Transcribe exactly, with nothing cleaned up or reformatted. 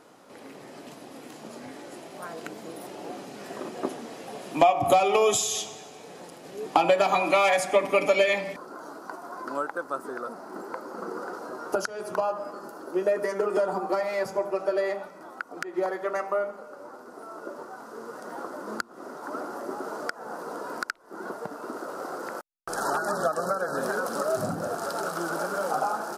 बाप कालूश अंडेदा हांका एस्कॉर्ट करतले मोठे पासेला तशेंच बाप विनय तेंडुलकर हांकाय एस्कॉर्ट करतले आमचे जीआरएचे मेंबर